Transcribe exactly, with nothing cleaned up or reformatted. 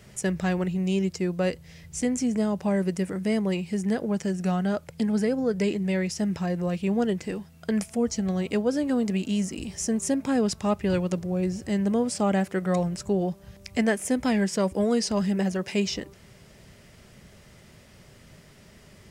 Senpai when he needed to, but since he's now a part of a different family, his net worth has gone up and was able to date and marry Senpai like he wanted to. Unfortunately, it wasn't going to be easy, since Senpai was popular with the boys and the most sought after girl in school, and that Senpai herself only saw him as her patient.